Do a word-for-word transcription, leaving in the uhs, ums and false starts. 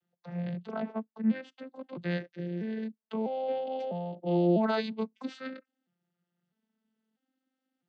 えっと、ライフハックニュースということで、えっと、ライブックス